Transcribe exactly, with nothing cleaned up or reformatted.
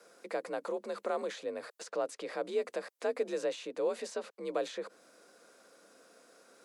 как на крупных промышленных, складских объектах, так и для защиты офисов, небольших